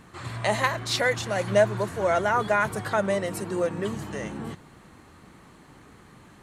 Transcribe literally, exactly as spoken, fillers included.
and have church like never before. Allow God to come in and to do a new thing.